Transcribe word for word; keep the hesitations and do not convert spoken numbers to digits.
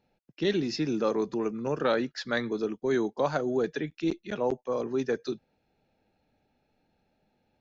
Kelly Sildaru tuleb Norra X-mängudel koju kahe uue triki ja laupäeval võidetud